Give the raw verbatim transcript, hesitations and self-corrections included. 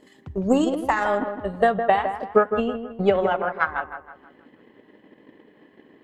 We found the best brookie you'll ever have.